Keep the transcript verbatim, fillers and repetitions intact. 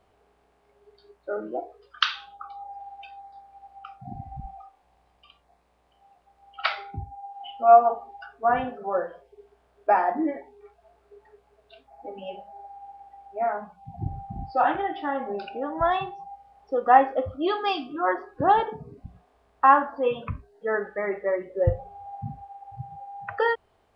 So yeah. Well, lines were bad. I mean, yeah. So I'm gonna try and redo mine. So guys, if you made yours good, I would say you're very, very good. Good.